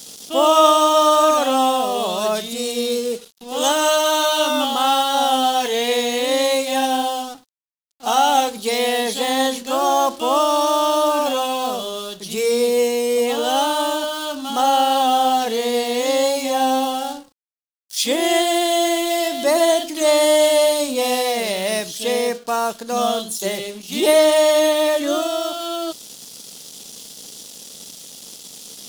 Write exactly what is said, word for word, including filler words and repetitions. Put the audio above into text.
породила Мария, а где же ж го породила Мария? Przy Betlejem, przy pachnącym zielu,